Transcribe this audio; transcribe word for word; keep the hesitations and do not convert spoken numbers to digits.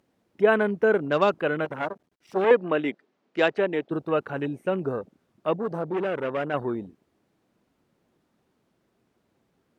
त्यानंतर नवा कर्णधार शोएब मलिक त्याच्या नेतृत्वाखालील संघ अबुधाबीला रवाना होईल.